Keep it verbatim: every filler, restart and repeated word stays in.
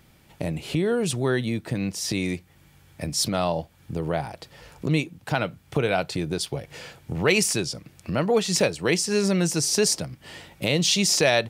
And here's where you can see and smell the rat. Let me kind of put it out to you this way. Racism. Remember what she says. Racism is a system. And she said